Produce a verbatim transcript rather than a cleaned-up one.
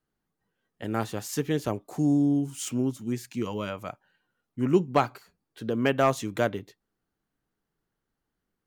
and as you're sipping some cool, smooth whiskey or whatever, you look back to the medals you've gathered.